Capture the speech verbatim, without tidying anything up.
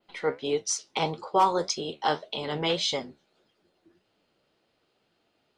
attributes and quality of animation.